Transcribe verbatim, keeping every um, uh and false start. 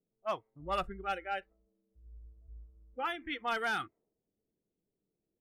Oh, and while I think about it, guys, try and beat my round.